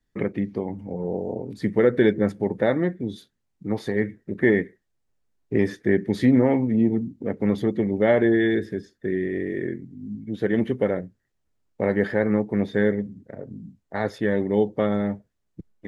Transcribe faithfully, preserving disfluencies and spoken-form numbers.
un ratito. O si fuera a teletransportarme, pues no sé, creo que, este, pues sí, ¿no? Ir a conocer otros lugares, este, usaría mucho para, para viajar, ¿no? Conocer ah, Asia, Europa,